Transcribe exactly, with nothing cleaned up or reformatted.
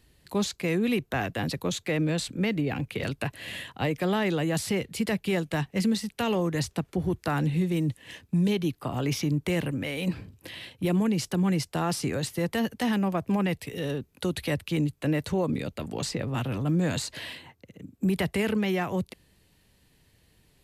koskee ylipäätään, se koskee myös median kieltä aika lailla ja se, sitä kieltä esimerkiksi taloudesta puhutaan hyvin medikaalisin termein ja monista monista asioista ja täh, tähän ovat monet tutkijat kiinnittäneet huomiota vuosien varrella myös. Mitä termejä oot